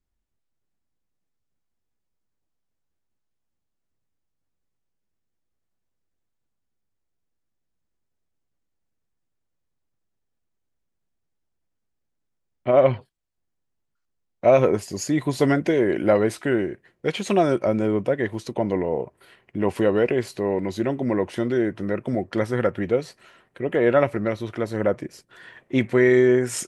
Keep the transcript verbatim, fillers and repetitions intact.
Ah, ah, esto sí, justamente la vez que, de hecho es una ane- anécdota que justo cuando lo, lo fui a ver, esto, nos dieron como la opción de tener como clases gratuitas, creo que eran las primeras dos clases gratis, y pues